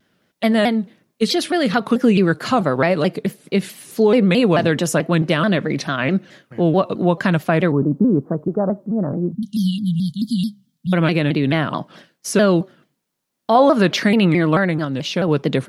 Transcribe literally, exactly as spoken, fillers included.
And then it's just really how quickly you recover, right? Like if, if Floyd Mayweather just like went down every time, well, what what kind of fighter would he be? It's like, you got to, you know, you, what am I going to do now? So all of the training you're learning on the show with the different